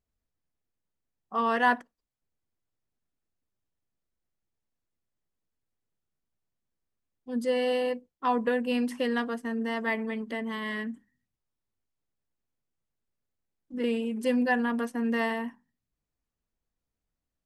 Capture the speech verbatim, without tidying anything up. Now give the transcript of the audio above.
और आप। मुझे आउटडोर गेम्स खेलना पसंद है, बैडमिंटन है। जी, जिम करना पसंद है।